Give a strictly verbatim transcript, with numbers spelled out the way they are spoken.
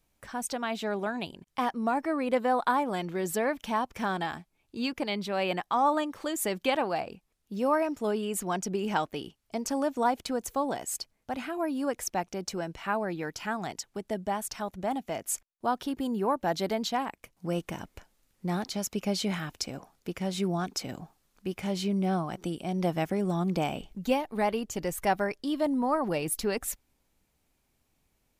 Customize your learning at Margaritaville Island Reserve Cap Cana. You can enjoy an all-inclusive getaway. Your employees want to be healthy and to live life to its fullest. But how are you expected to empower your talent with the best health benefits while keeping your budget in check? Wake up. Not just because you have to, because you want to. Because you know at the end of every long day. Get ready to discover even more ways to explore.